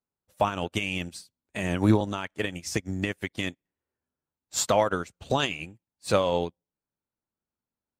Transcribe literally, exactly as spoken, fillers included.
final games, and we will not get any significant starters playing. So